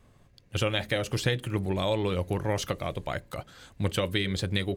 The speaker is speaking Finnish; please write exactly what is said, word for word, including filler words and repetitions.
No se on ehkä joskus seitsemänkymmentäluvulla ollut joku roskakaatopaikka, mutta se on viimeiset niinku